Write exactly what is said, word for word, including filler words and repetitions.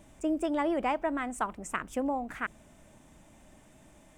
จริงๆแล้วอยู่ได้ประมาณ สองถึงสาม ชั่วโมงค่ะ